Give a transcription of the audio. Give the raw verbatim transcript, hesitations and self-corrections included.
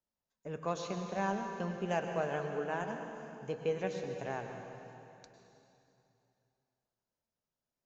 El cos central té un pilar quadrangular de pedra central.